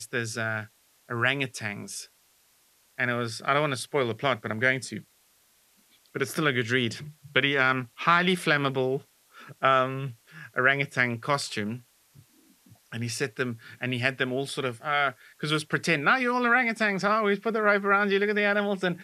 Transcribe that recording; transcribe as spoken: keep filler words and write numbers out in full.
there's uh, orangutans, and it was. I don't want to spoil the plot, but I'm going to. But it's still a good read. But he um highly flammable um orangutan costume, and he set them and he had them all sort of uh because it was pretend. Now you're all orangutans, huh? We put the rope around you. Look at the animals, and